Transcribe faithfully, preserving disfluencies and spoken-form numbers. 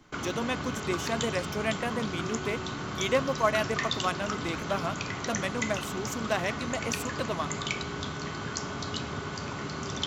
ਜਦੋਂ ਮੈਂ ਕੁਝ ਦੇਸ਼ਾਂ ਦੇ ਰੈਸਟੋਰੈਂਟਾਂ ਦੇ ਮੀਨੂ 'ਤੇ ਕੀੜੇ-ਮਕੌੜਿਆਂ ਦੇ ਪਕਵਾਨਾਂ ਨੂੰ ਦੇਖਦਾ ਹਾਂ ਤਾਂ ਮੈਨੂੰ ਮਹਿਸੂਸ ਹੁੰਦਾ ਹੈ ਕਿ ਮੈਂ ਇਹ ਸੁੱਟ ਦੇਵਾਂ।